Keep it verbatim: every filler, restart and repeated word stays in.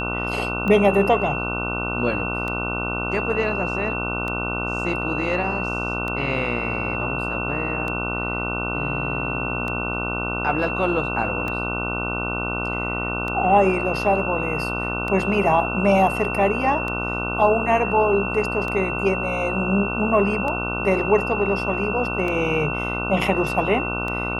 Venga, te toca. Bueno, ¿qué pudieras hacer si pudieras, eh, vamos a ver, mmm, hablar con los árboles? Ay, los árboles. Pues mira, me acercaría a un árbol de estos que tiene un, un olivo, del huerto de los olivos de, en Jerusalén,